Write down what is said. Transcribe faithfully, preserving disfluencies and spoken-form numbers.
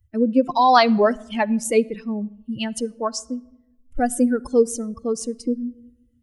I would give all I'm worth to have you safe at home, he answered hoarsely, pressing her closer and closer to him.